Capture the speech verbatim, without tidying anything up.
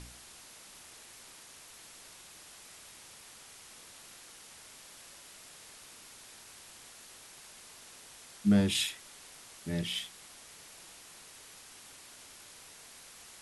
ماشي. ماشي.